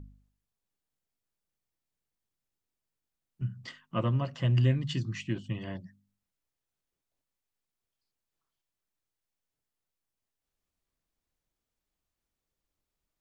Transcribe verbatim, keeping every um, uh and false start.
Hı. Adamlar kendilerini çizmiş diyorsun yani.